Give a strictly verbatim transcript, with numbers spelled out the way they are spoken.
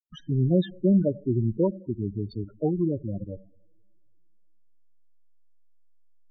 Parce que només un dels progenitors protegeix els òvuls llarves.